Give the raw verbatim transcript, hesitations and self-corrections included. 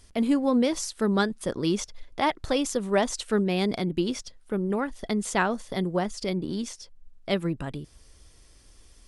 and who will miss, for months at least, that place of rest for man and beast, from north and south and west and east, everybody.